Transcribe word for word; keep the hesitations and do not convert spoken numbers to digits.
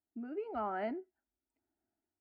moving on,